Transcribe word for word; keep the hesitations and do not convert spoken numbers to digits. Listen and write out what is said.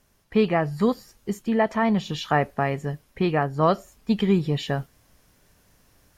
Pegasus ist die lateinische Schreibweise, Pegasos die griechische.